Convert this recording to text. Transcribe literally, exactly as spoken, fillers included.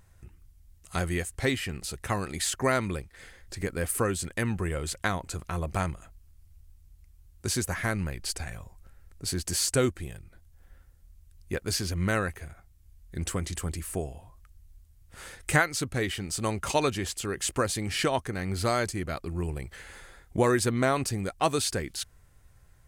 I V F patients are currently scrambling to get their frozen embryos out of Alabama. This is The Handmaid's Tale. This is dystopian. Yet this is America in twenty twenty-four. Cancer patients and oncologists are expressing shock and anxiety about the ruling. Worries are mounting that other states